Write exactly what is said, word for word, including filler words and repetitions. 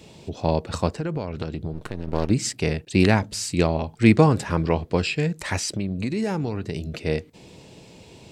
ها به خاطر بارداری ممکنه با ریسک ریلپس یا ریباند همراه باشه، تصمیم گیری در مورد اینکه